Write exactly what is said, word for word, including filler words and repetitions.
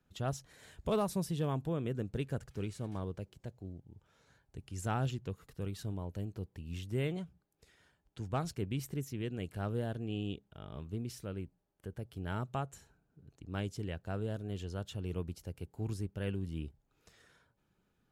čas. Povedal som si, že vám poviem jeden príklad, ktorý som mal, taký, takú, taký zážitok, ktorý som mal tento týždeň. Tu v Banskej Bystrici v jednej kaviarni vymysleli t- taký nápad, tí majitelia kaviarne, že začali robiť také kurzy pre ľudí.